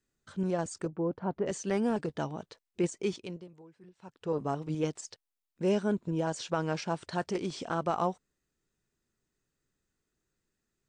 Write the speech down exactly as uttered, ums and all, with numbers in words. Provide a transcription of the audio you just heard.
Chnias Geburt hatte es länger gedauert, bis ich in dem Wohlfühlfaktor war wie jetzt. Während Nias Schwangerschaft hatte ich aber auch